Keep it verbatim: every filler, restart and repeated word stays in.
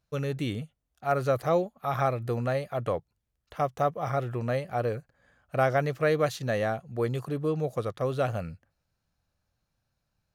मोनोदि आरजाथाव आहार दौनाय आदब, थाब थाब आहार दौनाय आरो रागानिफ्राय बासिनाया बयनिख्रुयबो मख'जाथाव जाहोन।